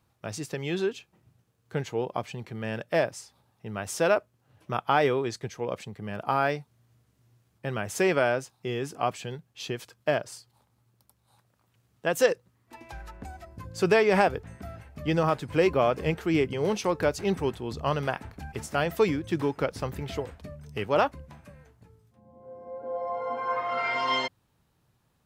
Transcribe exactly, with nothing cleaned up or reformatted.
my system usage, Control Option Command S. In my setup, my I O is Control Option Command I, and my Save As is Option Shift S. That's it. So there you have it. You know how to play God and create your own shortcuts in Pro Tools on a Mac. It's time for you to go cut something short. Et voilà!